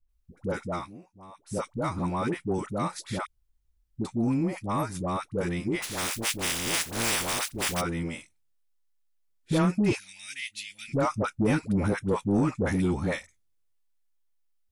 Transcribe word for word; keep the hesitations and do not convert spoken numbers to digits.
करता हूँ, जब तक हमारे पॉडकास्ट में आज बात करेंगे धन्यवाद के बारे में। शांति हमारे जीवन का अत्यंत महत्वपूर्ण पहलू है।